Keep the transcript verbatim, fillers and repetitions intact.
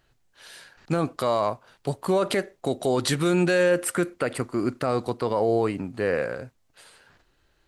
なんか、僕は結構こう自分で作った曲歌うことが多いんで、